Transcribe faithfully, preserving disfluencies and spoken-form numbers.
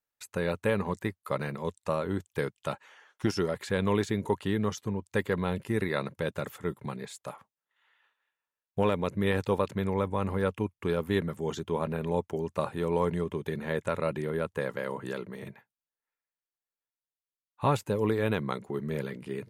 ja Tenho Tikkanen ottaa yhteyttä kysyäkseen, olisinko kiinnostunut tekemään kirjan Peter Frykmanista. Molemmat miehet ovat minulle vanhoja tuttuja viime vuosituhannen lopulta, jolloin jututin heitä radio- ja T V-ohjelmiin. Haaste oli enemmän kuin mielenkiintoinen.